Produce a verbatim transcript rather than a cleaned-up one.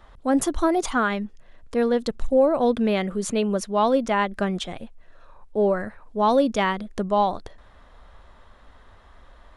Once upon a time, there lived a poor old man whose name was Wali Dad Gunjay, or Wali Dad the Bald.